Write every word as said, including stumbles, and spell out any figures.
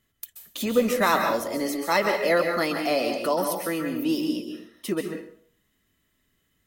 Cuban travels in his private airplane A Gulfstream V to a